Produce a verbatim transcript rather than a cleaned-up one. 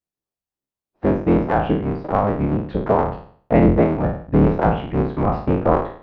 These attributes are unique to God. Anything with these attributes must be God.